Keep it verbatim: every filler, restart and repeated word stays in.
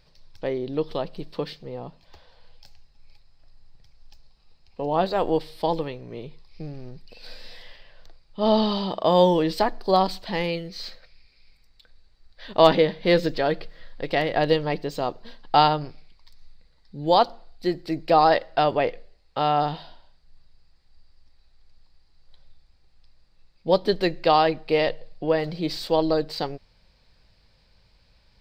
But he looked like he pushed me off. But why is that wolf following me? Hmm. Oh, oh, is that glass panes? Oh, here, here's a joke. Okay, I didn't make this up. Um, what did the guy? Uh, wait. Uh, what did the guy get when he swallowed some?